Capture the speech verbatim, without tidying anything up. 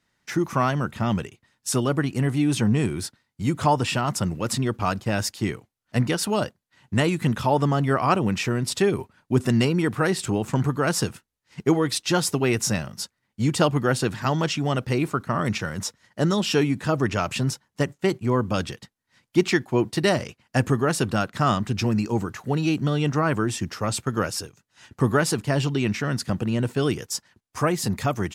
True crime or comedy, celebrity interviews or news, you call the shots on what's in your podcast queue. And guess what? Now you can call them on your auto insurance too with the Name Your Price tool from Progressive. It works just the way it sounds. You tell Progressive how much you want to pay for car insurance, and they'll show you coverage options that fit your budget. Get your quote today at Progressive dot com to join the over twenty-eight million drivers who trust Progressive. Progressive Casualty Insurance Company and Affiliates. Price and coverage.